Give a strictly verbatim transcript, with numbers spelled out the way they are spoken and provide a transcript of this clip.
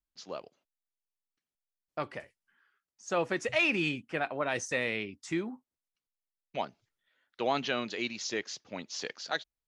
level. Okay. So if it's eighty, can I, would I say two? One. DeJuan Jones, eighty-six point six. Actually,